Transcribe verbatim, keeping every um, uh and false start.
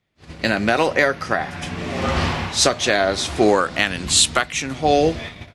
in a metal aircraft, such as for an inspection hole